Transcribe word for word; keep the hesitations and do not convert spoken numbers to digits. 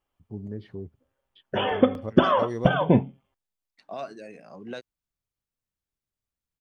وبنشوي مفرش قوي برضو. اه يعني اقول لك